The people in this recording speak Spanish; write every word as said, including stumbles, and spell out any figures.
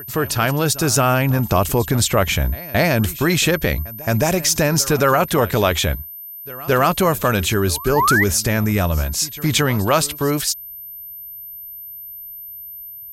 for timeless design and thoughtful construction, and free shipping, and that extends to their outdoor collection. Their outdoor furniture is built to withstand the elements, featuring rust-proof